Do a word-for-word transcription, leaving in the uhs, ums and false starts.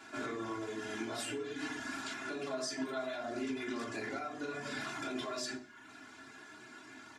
măsuri pentru asigurarea liniilor de gardă, pentru asigurarea